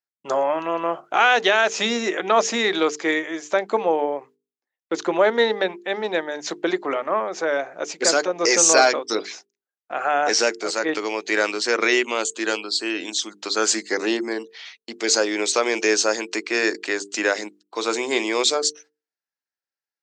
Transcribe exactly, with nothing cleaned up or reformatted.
No, no, no. Ah, ya, sí, no, sí, los que están como, pues como Eminem, Eminem en su película, ¿no? O sea, así Exacto, cantándose unos a exacto, otros. Ajá, exacto, ok. exacto, como tirándose rimas, tirándose insultos así que rimen, y pues hay unos también de esa gente que, que tira gen- cosas ingeniosas,